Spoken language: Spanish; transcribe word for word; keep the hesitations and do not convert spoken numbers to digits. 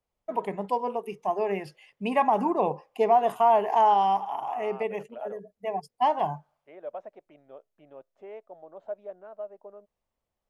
Porque no todos los dictadores. Mira Maduro, que va a dejar a, a ah, Venezuela claro. devastada. Sí, lo que pasa es que Pino, Pinochet, como no sabía nada de economía,